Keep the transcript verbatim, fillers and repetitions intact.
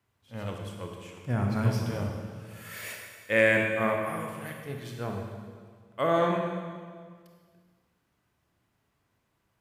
Zelf als Photoshop. Ja, nice. Ja. En, uh, oh, wat denken ze dan? Um,